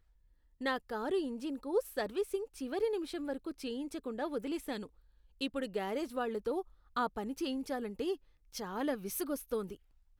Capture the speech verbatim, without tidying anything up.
నా car ఇంజిన్కు servicing చివరి నిమిషం వరకు చేయించకుండా వదిలేసాను, ఇప్పుడు గ్యారేజ్ వాళ్ళతో ఆ పని చేయించాలంటే చాలా విసుగొస్తోంది.